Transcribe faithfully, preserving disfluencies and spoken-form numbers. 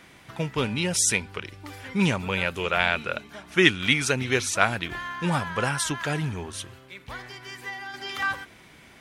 Companhia sempre. Minha mãe adorada, feliz aniversário, um abraço carinhoso.